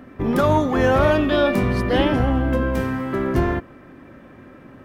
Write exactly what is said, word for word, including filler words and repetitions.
No, we understand.